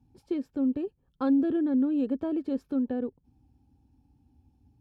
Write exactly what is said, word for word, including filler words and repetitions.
చేస్తుంటే అందరూ నన్ను ఎగతాళి చేస్తుంటారు.